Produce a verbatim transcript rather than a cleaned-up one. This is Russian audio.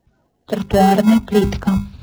тротуарная плитка.